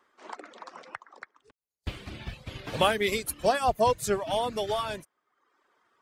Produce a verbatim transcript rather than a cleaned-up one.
The Miami Heat's playoff hopes are on the line.